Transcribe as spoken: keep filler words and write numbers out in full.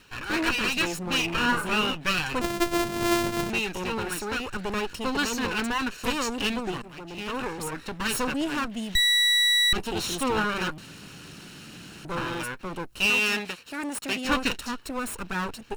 I guess they are well back. Me and stealing my stuff. Of the nineteenth but listen, I'm on a fixed income. I can't afford to buy so stuff. So we have the local store voters, voter and here in the studio to talk to us about the